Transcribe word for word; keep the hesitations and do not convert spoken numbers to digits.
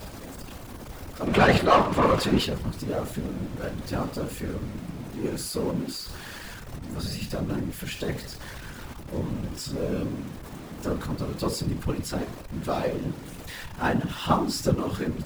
Am gleichen Abend war natürlich auch noch die Aufführung beim Theateraufführung ihres Sohnes, wo sie sich dann irgendwie versteckt. Und ähm, dann kommt aber trotzdem die Polizei, weil ein Hamster noch im